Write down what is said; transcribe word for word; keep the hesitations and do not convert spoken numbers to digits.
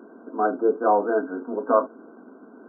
Might get y'all's interest. We'll talk